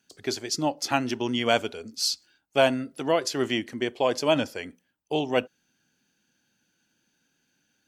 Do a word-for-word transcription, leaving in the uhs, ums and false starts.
because if it's not tangible new evidence, then the right to review can be applied to anything. Already